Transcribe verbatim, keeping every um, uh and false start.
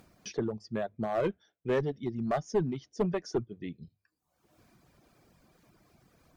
Alleinstellungsmerkmal werdet ihr die Masse nicht zum Wechsel bewegen.